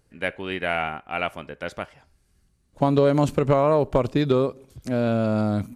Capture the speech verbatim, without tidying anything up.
de acudir a, a la Fonteta Espagia. Cuando hemos preparado el partido, eh,